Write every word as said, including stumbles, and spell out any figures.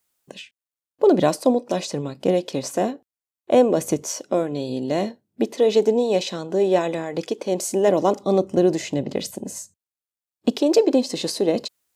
Bunu biraz somutlaştırmak gerekirse en basit örneğiyle bir trajedinin yaşandığı yerlerdeki temsiller olan anıtları düşünebilirsiniz. İkinci bilinç dışı süreç